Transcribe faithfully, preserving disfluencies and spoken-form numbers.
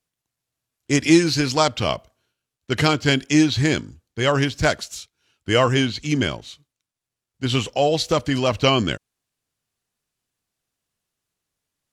It is his laptop. The content is him. They are his texts. They are his emails. This is all stuff he left on there.